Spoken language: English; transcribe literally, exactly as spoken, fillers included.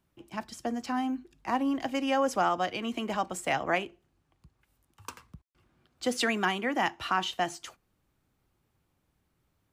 have to spend the time adding a video as well, but anything to help a sale, right? Just a reminder that PoshFest